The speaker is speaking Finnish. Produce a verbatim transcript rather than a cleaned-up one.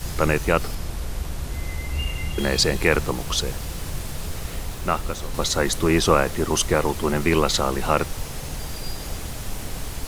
ottaneet jatkuneeseen kertomukseen. Nahkasofassa istui isoäiti ruskearuutuinen villasaali hart.